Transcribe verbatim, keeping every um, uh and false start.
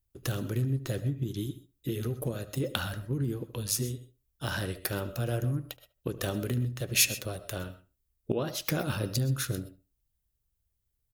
otambure emitabi ebiri reero okwate ahari buryo oze ahari Kampala road otambure emitabi eshatu ataano wahika aha junction